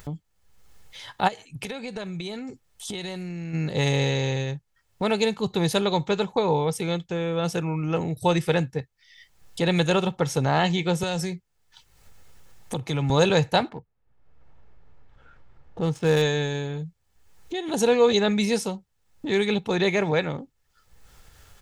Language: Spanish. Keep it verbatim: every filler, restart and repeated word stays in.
Ah, creo que también quieren, eh, bueno, quieren customizarlo completo el juego. Básicamente va a ser un, un juego diferente. Quieren meter otros personajes y cosas así, porque los modelos están, po. Entonces, quieren hacer algo bien ambicioso. Yo creo que les podría quedar bueno.